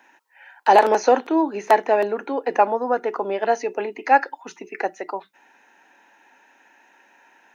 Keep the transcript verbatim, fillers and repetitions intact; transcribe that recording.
Alarma sortu, gizartea beldurtu eta modu bateko migrazio politikak justifikatzeko.